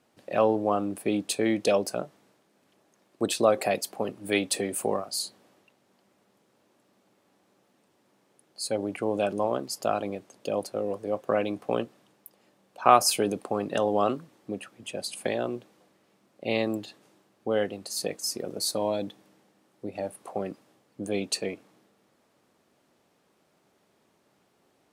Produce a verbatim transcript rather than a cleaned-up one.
L one V two delta, which locates point V two for us. So we draw that line starting at the delta or the operating point, pass through the point L one, which we just found, and where it intersects the other side we have point V two.